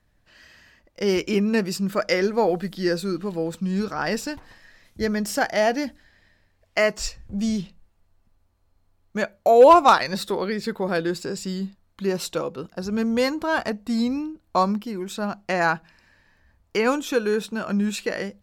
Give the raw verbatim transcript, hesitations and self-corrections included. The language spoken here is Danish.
øh, inden at vi sådan for alvor begiver os ud på vores nye rejse, jamen så er det, at vi med overvejende stor risiko, har jeg lyst til at sige, bliver stoppet. Altså med mindre at dine omgivelser er eventyrlystne og nysgerrige,